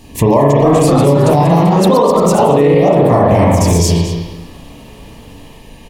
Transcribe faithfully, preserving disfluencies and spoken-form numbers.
for large purchases over time, as well as consolidating other card balances.